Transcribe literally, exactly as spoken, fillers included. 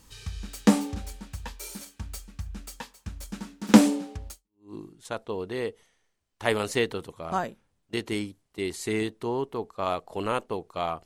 佐藤で台湾政党とか出ていって、はい、政党とか粉とか